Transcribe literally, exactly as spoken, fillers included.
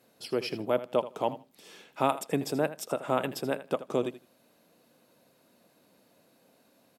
restoration web dot com, Heart Internet at heart internet dot co dot uk.